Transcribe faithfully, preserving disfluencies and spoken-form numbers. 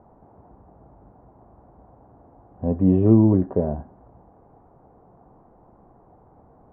обижулька.